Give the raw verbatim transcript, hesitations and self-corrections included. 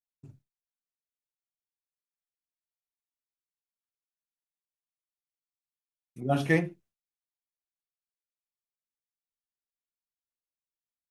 Eu acho que é.